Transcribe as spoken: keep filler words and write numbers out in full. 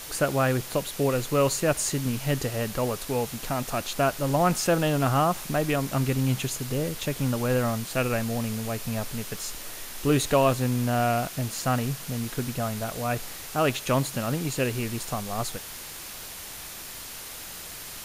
Looks that way with Top Sport as well. South Sydney head-to-head, one dollar twelve. You can't touch that. The line's seventeen and a half. Maybe I'm, I'm getting interested there. Checking the weather on Saturday morning and waking up, and if it's blue skies and uh, and sunny, then you could be going that way. Alex Johnston, I think you said it here this time last week.